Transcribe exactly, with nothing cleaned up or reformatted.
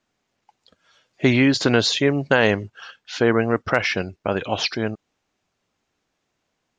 He used an assumed name, fearing repression by the Austrian authorities.